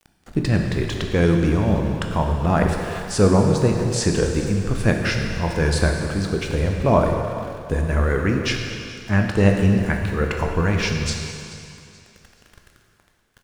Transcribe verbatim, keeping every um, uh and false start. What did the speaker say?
be tempted to go beyond common life, so long as they consider the imperfection of those faculties which they employ, their narrow reach, and their inaccurate operations.